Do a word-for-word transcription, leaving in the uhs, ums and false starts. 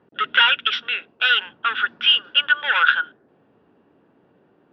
De tijd is nu één over tien in de morgen.